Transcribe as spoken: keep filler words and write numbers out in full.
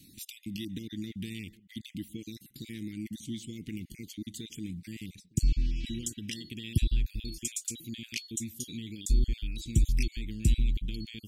Starting to get better, no damn. Beat before I can plan, my niggas sweet swapping and punching, we touching the bands. We ride the back of that like a hotel, stuffing that up, we fuck nigga, oh yeah. I just wanna stick, make it rain like a doorbell.